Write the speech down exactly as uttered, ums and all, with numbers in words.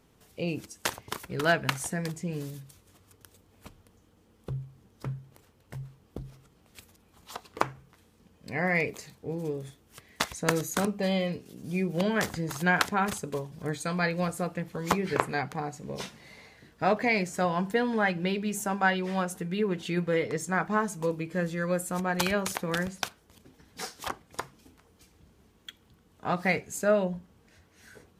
eight, eleven, seventeen, all right. Ooh. So something you want is not possible, or somebody wants something from you that's not possible. Okay, so I'm feeling like maybe somebody wants to be with you, but it's not possible because you're with somebody else, Taurus. Okay, so